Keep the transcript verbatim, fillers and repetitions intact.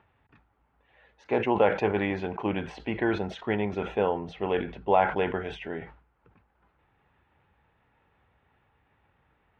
Scheduled activities included speakers and screenings of films related to Black labor history.